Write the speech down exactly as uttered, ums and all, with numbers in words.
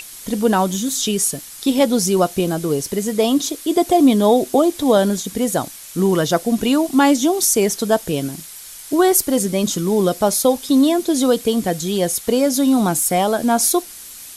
Tribunal de Justiça, que reduziu a pena do ex-presidente e determinou oito anos de prisão. Lula já cumpriu mais de um sexto da pena. O ex-presidente Lula passou quinhentos e oitenta dias preso em uma cela na Suprema